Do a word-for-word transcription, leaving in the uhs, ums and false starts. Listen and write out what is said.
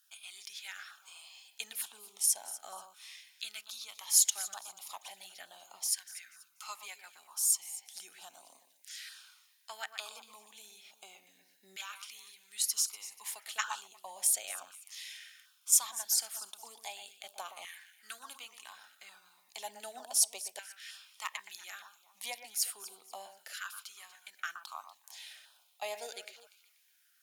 alle de her øh, indflydelser og energier, der strømmer ind fra planeterne, og som øh, påvirker vores øh, liv hernede. Over alle mulige øh, mærkelige, mystiske, uforklarlige årsager, så har man så fundet ud af, at der er nogle vinkler, øh, eller nogle aspekter, der er mere virkningsfulde og kraftigere end andre. Og jeg ved ikke,